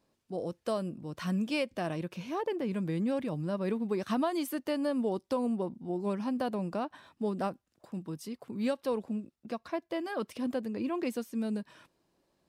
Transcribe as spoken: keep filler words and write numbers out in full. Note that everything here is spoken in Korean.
뭐 어떤 뭐 단계에 따라 이렇게 해야 된다 이런 매뉴얼이 없나 봐. 이러고 뭐 가만히 있을 때는 뭐 어떤 뭐 뭐걸 한다던가 뭐 나 그 뭐지 위협적으로 공격할 때는 어떻게 한다든가 이런 게 있었으면은